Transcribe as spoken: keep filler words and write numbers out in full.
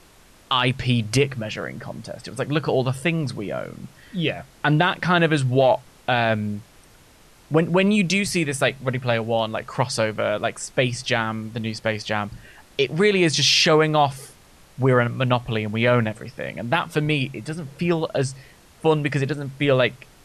I P dick measuring contest. It was like, look at all the things we own. Yeah. And that kind of is what um when when you do see this like Ready Player One like crossover, like Space Jam, the new Space Jam, it really is just showing off we're a monopoly and we own everything. And that for me, it doesn't feel as fun because it doesn't feel like